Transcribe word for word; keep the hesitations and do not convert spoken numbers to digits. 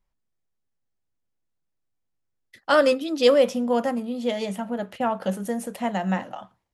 哦，林俊杰我也听过，但林俊杰的演唱会的票可是真是太难买了。